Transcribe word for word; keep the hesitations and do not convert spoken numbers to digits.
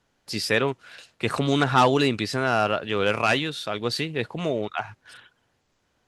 Hechicero, que es como una jaula y empiezan a dar- llover rayos, algo así. Es como una...